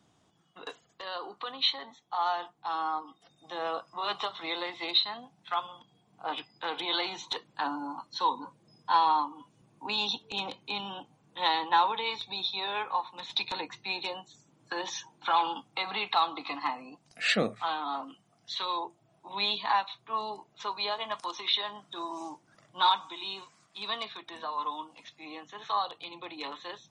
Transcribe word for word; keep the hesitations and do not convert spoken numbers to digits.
the Upanishads are um, the words of realization from a, a realized uh, soul. Um, we in, in uh, nowadays we hear of mystical experiences from every Tom, Dick, and Harry. Sure. Um, so we have to. So we are in a position to not believe, even if it is our own experiences or anybody else's.